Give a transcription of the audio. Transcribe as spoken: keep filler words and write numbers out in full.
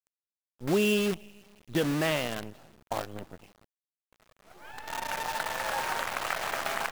We demand our liberty.